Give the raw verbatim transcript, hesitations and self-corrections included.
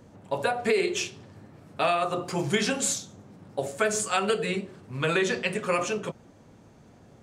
of that page are the provisions, offences under the Malaysian Anti-Corruption Commission.